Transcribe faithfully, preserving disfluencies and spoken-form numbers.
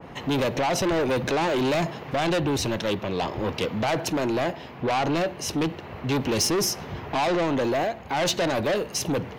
நீங்கள் கிளாஸனை வைக்கலாம், இல்லை வேண்டர் டூசனை ட்ரை பண்ணலாம். Okay, பேட்ஸ்மேனில் Warner, Smith, டியூப்ளெசிஸ். ஆல்ரவுண்டரில் ஆஷ்டன் அகர், ஸ்மித்.